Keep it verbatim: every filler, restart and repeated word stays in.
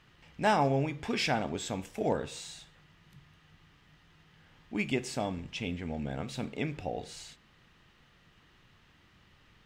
Now, when we push on it with some force, we get some change in momentum, some impulse.